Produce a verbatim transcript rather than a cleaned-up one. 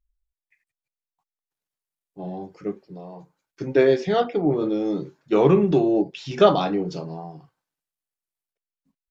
어, 그렇구나. 근데 생각해보면은 여름도 비가 많이 오잖아.